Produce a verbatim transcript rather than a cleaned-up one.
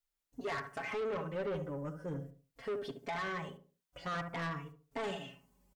อยากจะให้น้องได้เรียนรู้ก็คือเธอผิดได้พลาดได้แต่